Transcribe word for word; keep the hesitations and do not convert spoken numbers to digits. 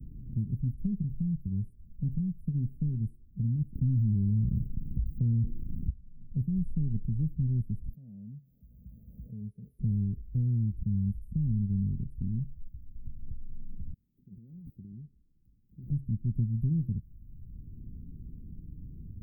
But if you've taken Calculus, you can actually show this in a much easier way. So, if I say the position versus time is, say, A times sine of omega t, the velocity is just equal to the derivative.